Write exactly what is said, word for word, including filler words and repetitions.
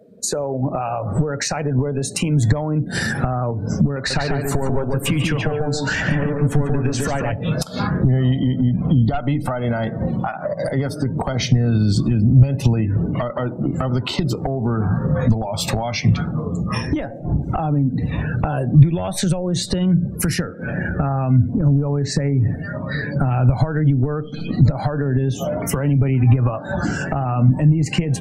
So uh, we're excited where this team's going. Uh, we're excited, excited for what the future, future holds, and we're looking forward to this Friday. You know, you, you, you got beat Friday night. I, I guess the question is, is mentally, are, are, are the kids over the loss to Washington? Yeah, I mean, uh, do losses always sting? For sure. Um, you know, we always say uh, the harder you work, the harder it is for anybody to give up. Um, and these kids